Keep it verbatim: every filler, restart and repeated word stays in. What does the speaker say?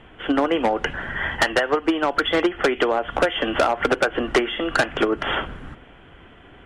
Noni mode, and there will be an opportunity for you to ask questions after the presentation concludes.